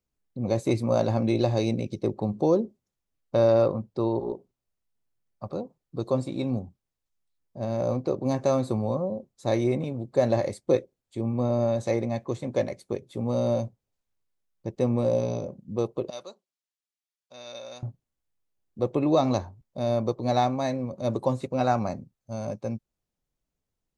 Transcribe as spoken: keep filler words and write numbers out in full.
Terima kasih semua. Alhamdulillah hari ini kita berkumpul uh, untuk apa? Berkongsi ilmu. Uh, untuk pengetahuan semua, saya ni bukanlah expert. Cuma saya dengan coach ni bukan expert. Cuma kata me, berpe, apa? Uh, berpeluang lah, uh, berpengalaman, uh, berkongsi pengalaman uh, tentang